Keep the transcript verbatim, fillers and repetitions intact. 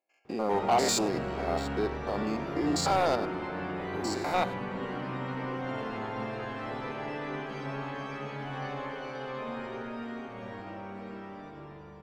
You know, honestly, I spit, I mean, it was hot. It was hot.